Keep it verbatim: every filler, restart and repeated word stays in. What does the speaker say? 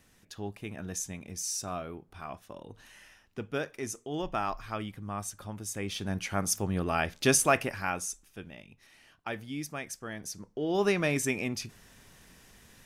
Talking and listening is so powerful. The book is all about how you can master conversation and transform your life, just like it has for me. I've used my experience from all the amazing interviews